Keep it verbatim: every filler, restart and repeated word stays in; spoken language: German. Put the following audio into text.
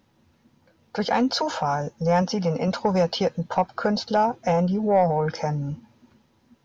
Durch einen Zufall lernt sie den introvertierten Pop-Künstler Andy Warhol kennen.